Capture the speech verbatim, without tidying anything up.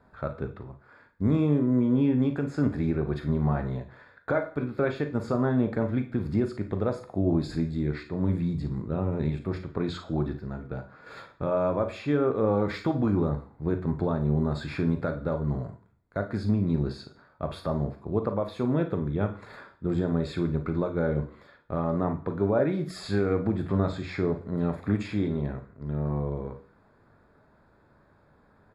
от этого. Не, не, не концентрировать внимание. Как предотвращать национальные конфликты в детской подростковой среде, что мы видим, да, и то, что происходит иногда. А, вообще, а, что было в этом плане у нас еще не так давно? Как изменилась обстановка? Вот обо всем этом я, друзья мои, сегодня предлагаю а, нам поговорить. Будет у нас еще включение... А,